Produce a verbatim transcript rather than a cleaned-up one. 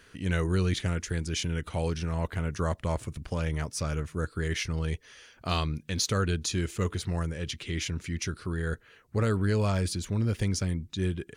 you know, really kind of transitioned into college and all, kind of dropped off with the playing outside of recreationally, um, and started to focus more on the education future career. What I realized is one of the things I did